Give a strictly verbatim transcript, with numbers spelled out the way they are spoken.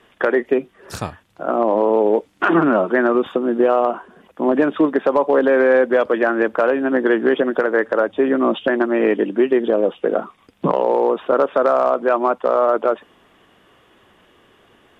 کړی کې او هغه نه وروسته بیا په مدین سکول کې سبق ویلې بیا په جانزیب کالج نه مې ګریجویشن کړی دی کراچي یونیورسيټي نه مې ایل ایل بي ډیګري واغسته او سره سره بیا ماته د